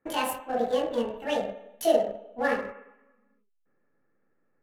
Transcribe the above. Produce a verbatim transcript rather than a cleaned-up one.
Test will begin in three, two, one.